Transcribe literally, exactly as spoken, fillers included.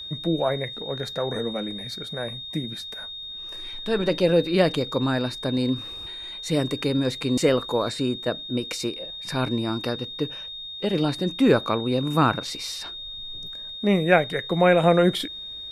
puuaine oikeastaan urheiluvälineissä, jos näin tiivistää. Toi, mitä kerroit jääkiekkomailasta, niin sehän tekee myöskin selkoa siitä, miksi sarnia on käytetty erilaisten työkalujen varsissa. Niin, jääkiekkomailahan on yksi